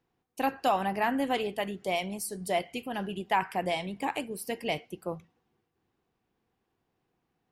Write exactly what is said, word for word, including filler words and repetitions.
Trattò una grande varietà di temi e soggetti con abilità accademica e gusto eclettico.